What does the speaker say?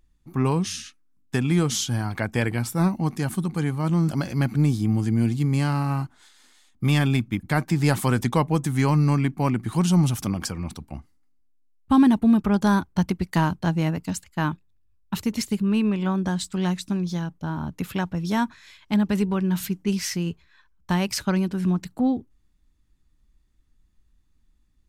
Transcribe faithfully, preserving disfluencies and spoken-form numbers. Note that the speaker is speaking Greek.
Απλώς τελείως ακατέργαστα ότι αυτό το περιβάλλον με, με πνίγει, μου δημιουργεί μια, μια λύπη. Κάτι διαφορετικό από ό,τι βιώνουν όλοι οι υπόλοιποι, χωρίς όμως αυτό να ξέρω να το πω. Πάμε να πούμε πρώτα τα τυπικά, τα διαδικαστικά. Αυτή τη στιγμή, μιλώντας τουλάχιστον για τα τυφλά παιδιά, ένα παιδί μπορεί να φοιτήσει τα έξι χρόνια του δημοτικού